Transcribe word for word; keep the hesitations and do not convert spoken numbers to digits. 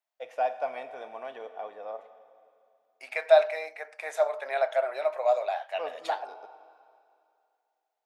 Exactamente, de mono aullador. ¿Y qué tal? ¿Qué, qué, qué sabor tenía la carne? Yo no he probado la carne pues de chango. La,